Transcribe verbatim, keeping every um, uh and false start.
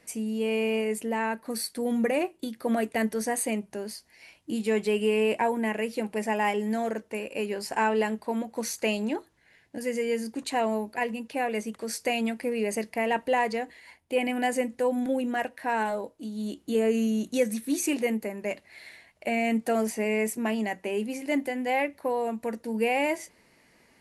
Sí, es la costumbre y como hay tantos acentos y yo llegué a una región, pues a la del norte, ellos hablan como costeño. No sé si hayas escuchado a alguien que hable así costeño, que vive cerca de la playa, tiene un acento muy marcado y, y- y es difícil de entender. Entonces, imagínate, difícil de entender con portugués.